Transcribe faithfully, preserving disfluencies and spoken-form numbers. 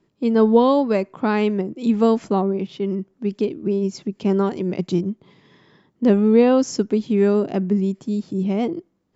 in a world where crime and evil flourish in wicked ways we cannot imagine the real superhero ability he had